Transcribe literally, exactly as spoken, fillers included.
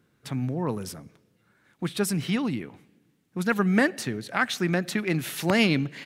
to moralism, which doesn't heal you. It was never meant to. It's actually meant to inflame